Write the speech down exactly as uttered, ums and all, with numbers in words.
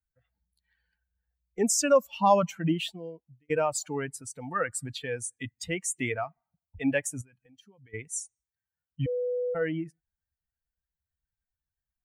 Instead of how a traditional data storage system works, which is it takes data, indexes it into a base, you query